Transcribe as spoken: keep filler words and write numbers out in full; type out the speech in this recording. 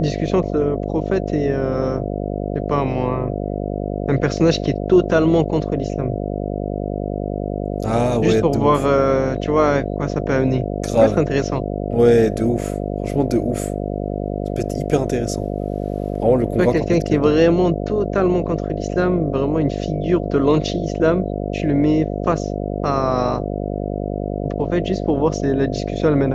discussion entre le prophète et, euh, je sais pas moi, un personnage qui est totalement contre l'islam. Ah Juste ouais, pour de voir, ouf. euh, tu vois, à quoi ça peut amener. Ça peut être Grave. intéressant. Ouais, de ouf. Franchement, de ouf. Ça peut être hyper intéressant. Vraiment le Tu vois, convaincre en quelqu'un fait qui est que... vraiment totalement contre l'islam, vraiment une figure de l'anti-islam, tu le mets face à... au prophète juste pour voir si la discussion elle mène